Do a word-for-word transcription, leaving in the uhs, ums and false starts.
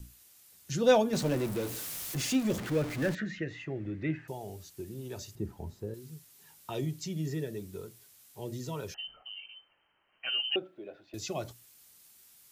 Je voudrais revenir sur l'anecdote. Figure-toi qu'une association de défense de l'université française a utilisé l'anecdote en disant la chose que l'association a